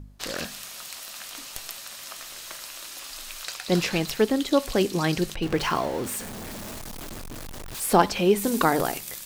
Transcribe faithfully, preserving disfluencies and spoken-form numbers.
Then transfer them to a plate lined with paper towels. Sauté some garlic,